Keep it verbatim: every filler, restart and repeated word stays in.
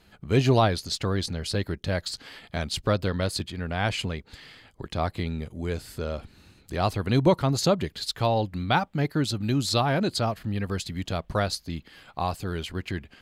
visualize the stories in their sacred texts, and spread their message internationally. We're talking with uh, the author of a new book on the subject. It's called Mapmakers of New Zion. It's out from University of Utah Press. The author is Richard